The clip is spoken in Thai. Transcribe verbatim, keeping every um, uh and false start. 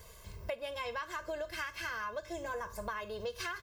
เป็นยังไงบ้างคะคุณลูกค้าค่ะเมื่อคืนนอนหลับสบายดีไหมคะ